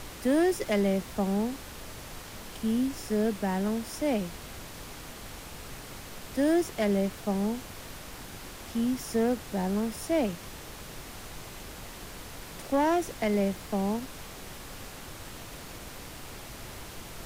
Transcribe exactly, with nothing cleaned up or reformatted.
deux éléphants qui se balançaient. Deux éléphants qui se balançaient. Trois éléphants